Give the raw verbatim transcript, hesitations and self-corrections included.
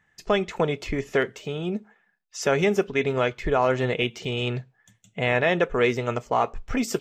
He's playing twenty-two thirteen, so he ends up leading like two dollars and eighteen, and I end up raising on the flop pretty